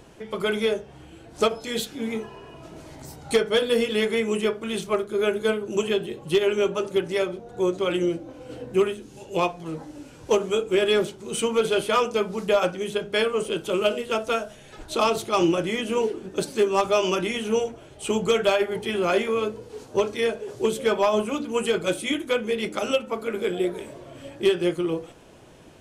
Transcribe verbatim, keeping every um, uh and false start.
पकड़ के तफ्तीश के पहले ही ले गई मुझे पुलिस पकड़ कर मुझे जेल में बंद कर दिया कोतवाली में जोड़ी वहाँ पर। और मेरे सुबह से शाम तक बुढ़े आदमी से पैरों से चलना नहीं जाता, सांस का मरीज़ हूँ, अस्थमा का मरीज़ हूँ, शुगर डायबिटीज़ हाई होती है, उसके बावजूद मुझे घसीट कर मेरी कॉलर पकड़ कर ले गए। ये देख लो।